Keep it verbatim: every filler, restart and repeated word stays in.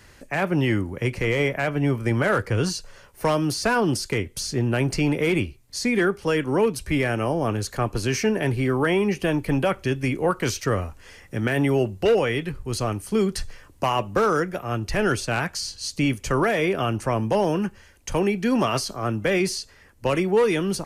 Avenue, a k a. Avenue of the Americas, from Soundscapes in nineteen eighty. Cedar played Rhodes piano on his composition, and he arranged and conducted the orchestra. Emmanuel Boyd was on flute, Bob Berg on tenor sax, Steve Turre on trombone, Tony Dumas on bass, Buddy Williams